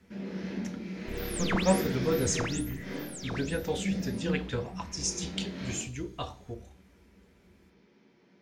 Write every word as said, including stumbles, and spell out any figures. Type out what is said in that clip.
Photographe de mode à ses débuts, il devient ensuite directeur artistique du studio Harcourt.